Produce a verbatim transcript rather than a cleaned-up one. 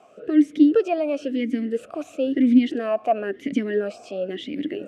Polski podzielenia się wiedzą, dyskusji, również na temat działalności naszej organizacji.